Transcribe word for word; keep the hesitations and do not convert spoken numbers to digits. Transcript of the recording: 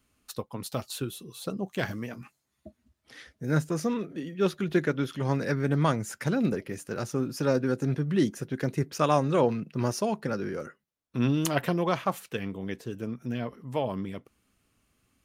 Stockholms stadshus och sen åker jag hem igen. Det är nästan som, jag skulle tycka att du skulle ha en evenemangskalender, Christer. Alltså sådär, du vet, en publik så att du kan tipsa alla andra om de här sakerna du gör. Mm, jag kan nog ha haft det en gång i tiden när jag var med